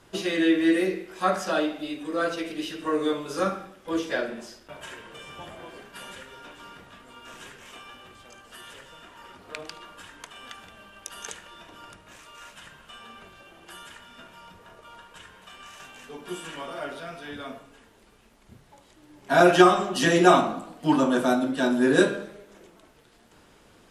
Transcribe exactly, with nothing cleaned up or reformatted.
Şehirevleri Hak Sahipliği Kura Çekilişi programımıza hoş geldiniz. dokuz numara Ercan Ceylan. Ercan Ceylan. Burada mı efendim kendileri?